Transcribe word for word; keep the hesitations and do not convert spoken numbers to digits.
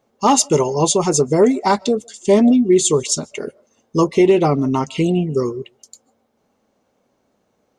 Hospital also has a very active Family Resource Centre, located on the Knockainey Road.